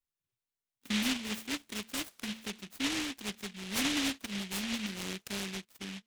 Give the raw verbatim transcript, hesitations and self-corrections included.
Вони зросли в процес конституційного тридцятиденного формування нової коаліції.